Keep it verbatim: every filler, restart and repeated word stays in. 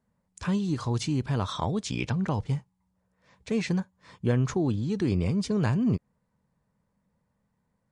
他一口气拍了好几张照片。这时呢，远处一对年轻男女